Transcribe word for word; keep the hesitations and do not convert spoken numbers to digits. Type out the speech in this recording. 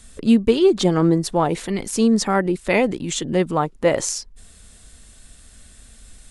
You be a gentleman's wife, and it seems hardly fair that you should live like this."